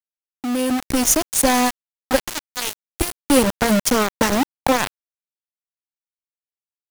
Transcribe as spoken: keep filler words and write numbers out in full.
nên khi xuất gia vẫn phải tiêu khiển bằng trầu bánh quả.